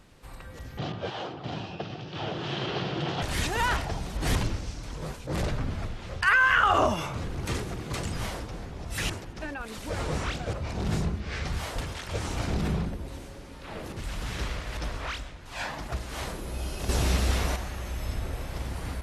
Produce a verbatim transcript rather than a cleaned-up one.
Ow! And on